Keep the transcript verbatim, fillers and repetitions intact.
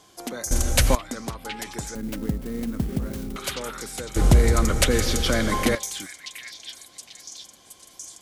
Fuck them other niggas anyway, they ain't a friend. Focus every day on the place you're trying to get to.